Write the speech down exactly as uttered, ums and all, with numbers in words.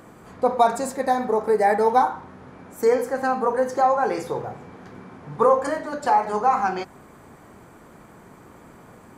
तो परचेज के time brokerage add होगा, सेल्स के समय ब्रोकरेज क्या होगा, लेस होगा। ब्रोकरेज जो चार्ज होगा हमें